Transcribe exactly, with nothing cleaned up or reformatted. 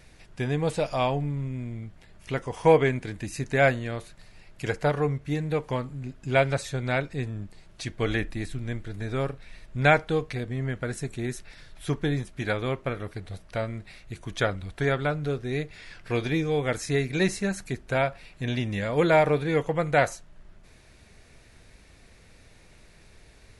Tenemos a, a un flaco joven, treinta y siete años, que la está rompiendo con la Nacional en Chipoleti. Es un emprendedor nato que a mí me parece que es súper inspirador para los que nos están escuchando. Estoy hablando de Rodrigo García Iglesias, que está en línea. Hola Rodrigo, ¿cómo andás?